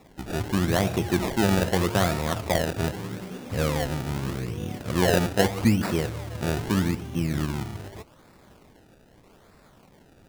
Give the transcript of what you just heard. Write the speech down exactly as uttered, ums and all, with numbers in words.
e quindi anche questione napoletana a parte eh, l'ho un po' chiuso, eh, quindi